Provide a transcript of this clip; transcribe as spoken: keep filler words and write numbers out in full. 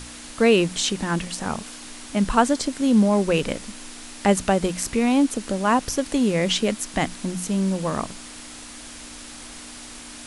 Graved she found herself, and positively more weighted, as by the experience of the lapse of the years she had spent in seeing the world.